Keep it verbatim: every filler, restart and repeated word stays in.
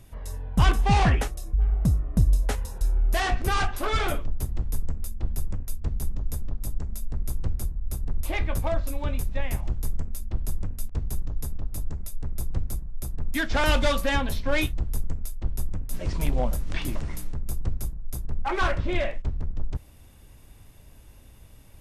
I'm forty! That's not true! Kick a person when he's down. Your child goes down the street, makes me want to puke. I'm not a kid.